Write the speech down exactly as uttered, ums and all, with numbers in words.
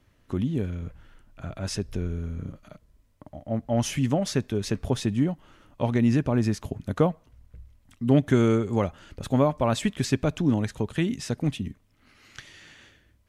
colis euh, à, à cette, euh, en, en suivant cette, cette procédure organisée par les escrocs. D'accord ? Donc euh, voilà, parce qu'on va voir par la suite que c'est pas tout dans l'escroquerie, ça continue.